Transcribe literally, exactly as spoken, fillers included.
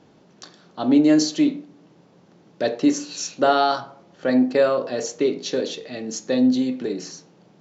Armenian Street, Bethesda Frankel Estate Church and Stangee Place